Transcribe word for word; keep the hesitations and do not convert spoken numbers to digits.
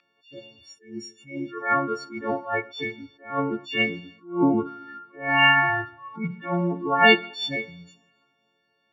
Change, change around us, we don't like change, around the change. Ooh, yeah, we don't like change.